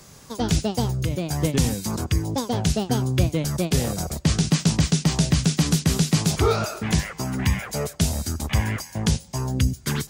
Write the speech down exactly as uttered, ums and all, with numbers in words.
Dance, dance, dance, dance, dance, dance, dance.